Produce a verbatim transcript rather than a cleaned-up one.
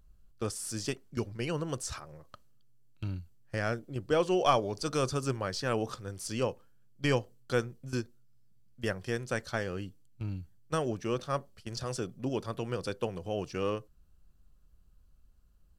的时间有没有那么长啊？嗯，哎呀，你不要说啊，我这个车子买下来，我可能只有六跟日两天在开而已。嗯，那我觉得他平常时如果他都没有在动的话，我觉得